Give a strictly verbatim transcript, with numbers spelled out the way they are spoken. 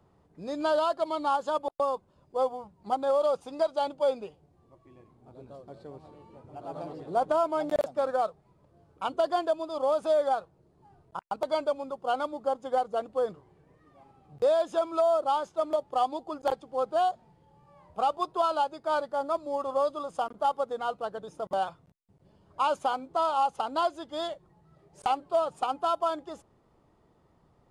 నిన్నగాక మన ఆశా మన ఎవరో సింగర్ చనిపోయింది లతా మంగేష్కర్ గారు, అంతకంటే ముందు రోసయ్య గారు, అంతకంటే ముందు ప్రణబ్ ముఖర్జీ గారు చనిపోయినారు. దేశంలో రాష్ట్రంలో ప్రముఖులు చచ్చిపోతే ప్రభుత్వాలు అధికారికంగా మూడు రోజులు సంతాప దినాలు ప్రకటిస్తాయా? ఆ సంతా ఆ సన్యాసికి సంతో సంతాపానికి